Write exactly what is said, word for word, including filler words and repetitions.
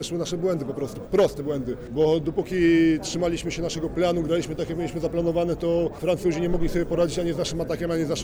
Szły nasze błędy po prostu, proste błędy, bo dopóki trzymaliśmy się naszego planu, graliśmy tak jak mieliśmy zaplanowane, to Francuzi nie mogli sobie poradzić ani z naszym atakiem, ani z naszym